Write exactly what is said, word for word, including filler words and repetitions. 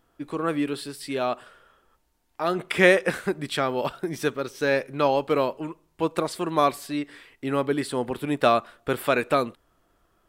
il coronavirus sia anche, diciamo, di sé per sé no, però un, può trasformarsi in una bellissima opportunità per fare tanto